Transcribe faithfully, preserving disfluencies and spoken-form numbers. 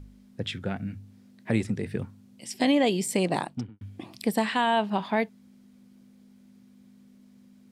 that you've gotten? How do you think they feel? It's funny that you say that, because mm-hmm. I have a hard